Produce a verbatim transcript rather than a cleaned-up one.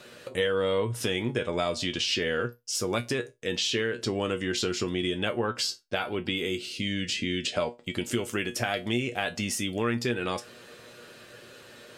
arrow thing that allows you to share. Select it and share it to one of your social media networks. That would be a huge, huge help. You can feel free to tag me at D C Warrington and I'll